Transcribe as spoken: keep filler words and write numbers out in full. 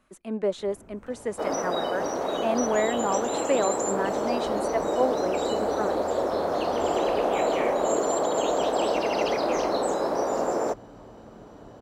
Ambitious and persistent, however, and where knowledge fails, imagination steps boldly to the front.